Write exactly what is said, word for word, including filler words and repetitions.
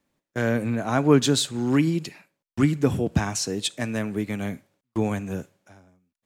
Uh, and I will just read read the whole passage, and then we're going to go in the uh,